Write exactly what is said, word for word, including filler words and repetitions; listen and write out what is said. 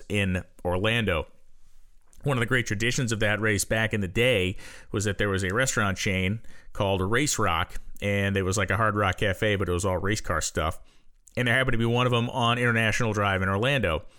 in Orlando. One of the great traditions of that race back in the day was that there was a restaurant chain called Race Rock, and it was like a Hard Rock Cafe, but it was all race car stuff. And there happened to be one of them on International Drive in Orlando.